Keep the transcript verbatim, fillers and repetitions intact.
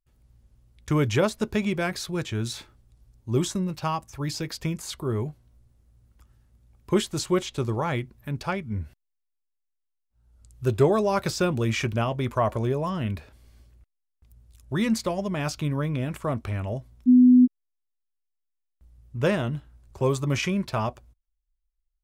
To adjust the piggyback switches, loosen the top three sixteenths screw, push the switch to the right and tighten. The door lock assembly should now be properly aligned. Reinstall the masking ring and front panel. Then, close the machine top